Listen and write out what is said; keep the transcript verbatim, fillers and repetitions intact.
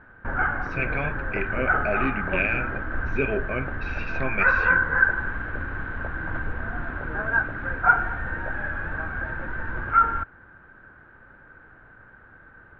cinquante et un allée Lumière, zéro un six cents Massieu.